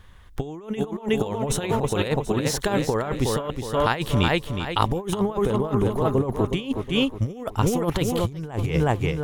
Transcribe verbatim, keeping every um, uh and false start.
পৌৰ নিগমৰ কৰ্মচাৰীসকলে পৰিষ্কাৰ কৰাৰ পিছত ঠাইখিনি আৱৰ্জনা পেলোৱা লোকসকলৰ প্ৰতি মোৰ আচলতে ঘিণ লাগে।